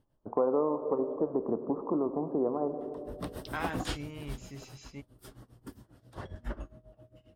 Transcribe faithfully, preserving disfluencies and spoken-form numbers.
Recuerdo, fue este de Crepúsculo, ¿cómo se llama él? Ah, sí, sí, sí, sí.